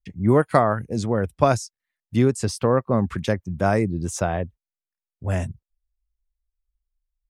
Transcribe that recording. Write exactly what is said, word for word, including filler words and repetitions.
your car is worth. Plus, view its historical and projected value to decide when.